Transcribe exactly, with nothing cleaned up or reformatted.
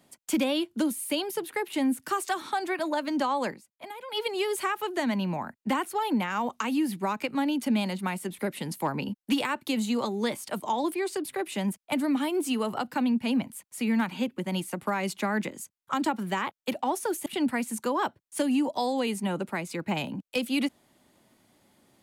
Today, those same subscriptions cost one hundred eleven dollars, and I don't even use half of them anymore. That's why now I use Rocket Money to manage my subscriptions for me. The app gives you a list of all of your subscriptions and reminds you of upcoming payments, so you're not hit with any surprise charges. On top of that, it also subscription prices go up, so you always know the price you're paying. If you